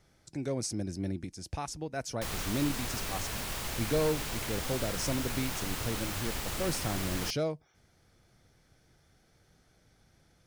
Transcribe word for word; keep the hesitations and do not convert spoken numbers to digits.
can go and submit as many beats as possible. That's right, as many beats as possible. We go, we create a folder out of some of the beats, and we play them here for the first time here on the show.